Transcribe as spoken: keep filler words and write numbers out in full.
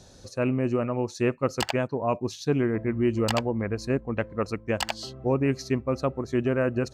Cell में जो है ना वो सेव कर सकते हैं, तो आप उससे रिलेटेड भी जो है ना वो मेरे से कॉन्टैक्ट कर सकते हैं। बहुत ही एक सिंपल सा प्रोसीजर है, जस्ट